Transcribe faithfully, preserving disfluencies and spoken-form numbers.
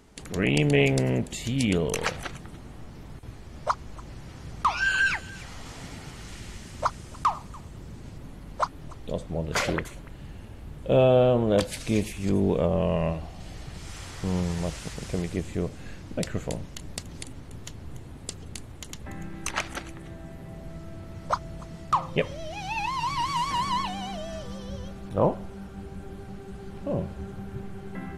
Screaming teal. Doesn't want to shoot. Um, let's give you a... Hmm, what can we give you? Microphone. Yep. No? Oh.